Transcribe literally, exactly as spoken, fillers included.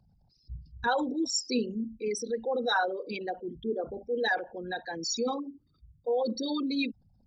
Augustín es recordado en la cultura popular con la canción "O du Liebe".